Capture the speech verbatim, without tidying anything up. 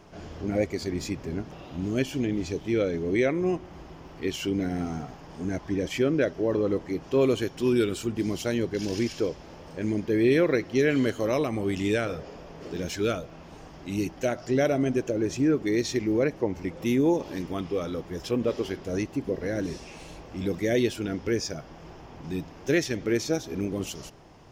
una vez que se licite, ¿no? No es una iniciativa del gobierno, es una, una aspiración de acuerdo a lo que todos los estudios de los últimos años que hemos visto en Montevideo requieren mejorar la movilidad de la ciudad. Y está claramente establecido que ese lugar es conflictivo en cuanto a lo que son datos estadísticos reales. Y lo que hay es una empresa de tres empresas en un consorcio.